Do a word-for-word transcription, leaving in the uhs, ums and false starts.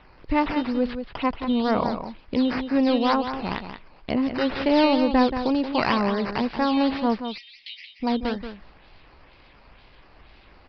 Passage with Captain Rowe in the schooner Wildcat, and after a sail of about twenty-four hours, I found myself my berth.